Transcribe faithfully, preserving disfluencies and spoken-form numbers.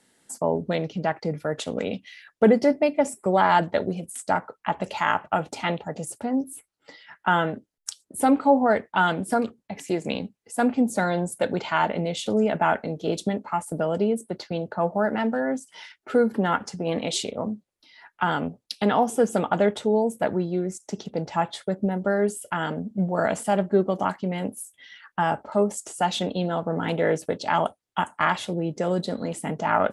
when conducted virtually, but it did make us glad that we had stuck at the cap of ten participants. Um, some cohort, um, some, excuse me, some concerns that we'd had initially about engagement possibilities between cohort members proved not to be an issue. Um, and also some other tools that we used to keep in touch with members um, were a set of Google Documents, uh, post-session email reminders, which Al uh, Ashley diligently sent out,